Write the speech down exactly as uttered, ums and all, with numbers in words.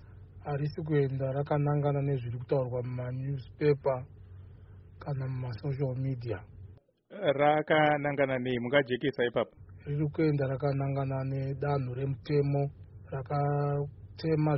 harisi kuenda rakanangana nezviri kutaurwa mumanewspaper kana mumasocial media. Rakanangana nei, mungajekesa ipapo? Riri kuenda rakanangana nedanho remutemo rakatema